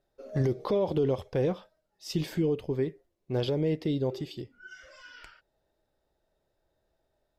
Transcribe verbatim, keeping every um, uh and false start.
Le corps de leur père, s'il fut retrouvé, n'a jamais été identifié.